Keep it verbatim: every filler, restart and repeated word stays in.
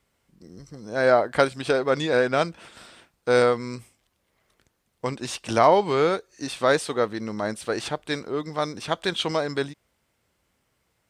Ja, ja, kann ich mich ja über nie erinnern. Ähm, und ich glaube, ich weiß sogar, wen du meinst, weil ich habe den irgendwann, ich habe den schon mal in Berlin.